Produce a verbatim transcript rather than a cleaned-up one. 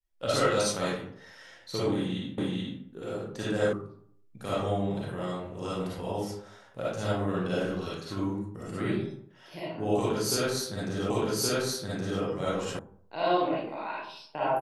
I started ice skating. So we we uh, did that. Got home at around eleven, twelve. By the time we were in bed, it was like two or three. Yeah. Woke up at six and did a woke up at six and did a bridal shower.